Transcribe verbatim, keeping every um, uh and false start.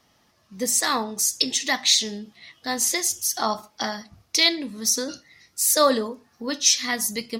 The song's introduction consists of a tin whistle solo which has become